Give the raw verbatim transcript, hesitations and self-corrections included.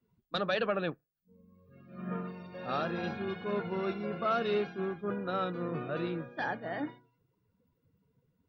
మనం బయటపడలేము. ఆరేసుకోబోయి బారేసుకున్నాను హరి. సాగర్,